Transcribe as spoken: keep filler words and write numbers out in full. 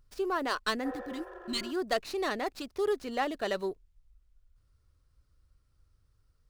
పశ్చిమాన అనంతపురం మరియు దక్షిణాన చిత్తూరు జిల్లాలు కలవు.